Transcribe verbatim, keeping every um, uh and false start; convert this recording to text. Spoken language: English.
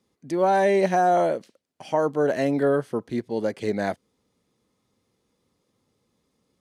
Do I have harbored anger for people that came after